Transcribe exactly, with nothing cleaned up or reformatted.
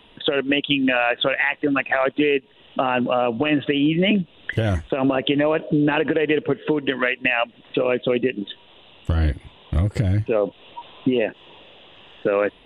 started making, uh, started acting like how I did on uh, Wednesday evening. Yeah. So I'm like, you know what? Not a good idea to put food in it right now. So I, so I didn't. Right. Okay. So, yeah. So I.